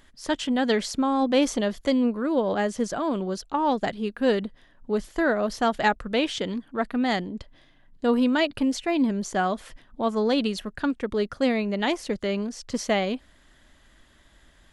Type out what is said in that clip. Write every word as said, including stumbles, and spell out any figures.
Such another small basin of thin gruel as his own was all that he could, with thorough self-approbation, recommend, though he might constrain himself, while the ladies were comfortably clearing the nicer things, to say,